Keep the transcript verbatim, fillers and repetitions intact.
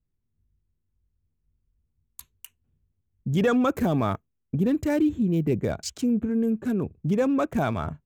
Gidan Makama gidan tarihi ne daga cikin birnin Kano. Gidan Makama